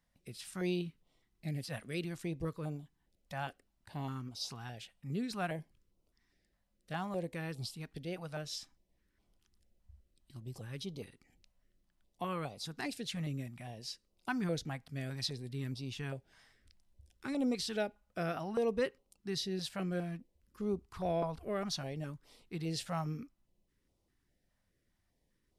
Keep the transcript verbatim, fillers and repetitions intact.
It's free, and it's at radiofreebrooklyn.com slash newsletter. Download it, guys, and stay up to date with us. You'll be glad you did. All right, so thanks for tuning in, guys. I'm your host, Mike DeMeo. This is the D M Z Show. I'm going to mix it up uh, a little bit. This is from a group called, or I'm sorry, no, it is from